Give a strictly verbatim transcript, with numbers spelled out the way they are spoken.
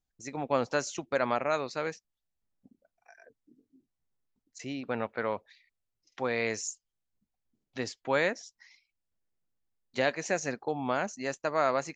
Así como cuando estás súper amarrado, ¿sabes? Sí, bueno, pero pues después, ya que se acercó más, ya estaba